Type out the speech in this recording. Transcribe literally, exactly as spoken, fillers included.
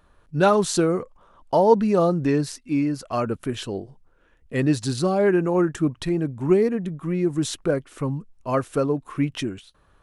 Now, sir, all beyond this is artificial, and is desired in order to obtain a greater degree of respect from our fellow creatures.